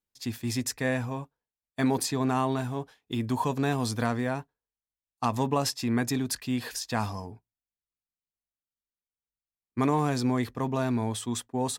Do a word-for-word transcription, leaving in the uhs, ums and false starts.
fyzického, emocionálneho i duchovného zdravia a v oblasti medziľudských vzťahov. Mnohé z mojich problémov sú spôsobené